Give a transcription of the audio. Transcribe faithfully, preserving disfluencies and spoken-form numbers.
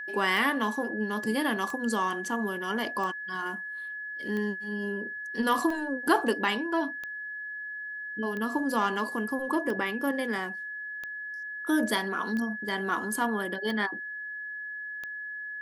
quá, nó không, nó thứ nhất là nó không giòn, xong rồi nó lại còn à, ừm, nó không gấp được bánh cơ. Rồi nó không giòn, nó còn không gấp được bánh cơ, nên là cứ dàn mỏng thôi, dàn mỏng xong rồi được, nên là